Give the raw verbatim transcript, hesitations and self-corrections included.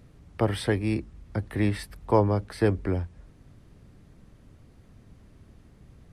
per seguir a Crist com a exemple.